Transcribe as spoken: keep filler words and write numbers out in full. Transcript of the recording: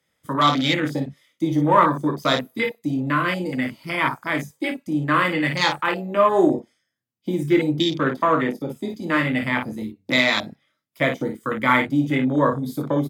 For Robbie Anderson, D J Moore on the flip side, fifty-nine and a half. Guys, fifty-nine and a half. I know he's getting deeper targets, but fifty-nine and a half is a bad catch rate for a guy, D J Moore, who's supposed